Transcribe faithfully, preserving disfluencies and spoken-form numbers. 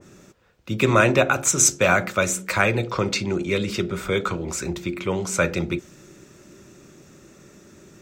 Die Gemeinde Atzesberg weist keine kontinuierliche Bevölkerungsentwicklung seit dem Beginn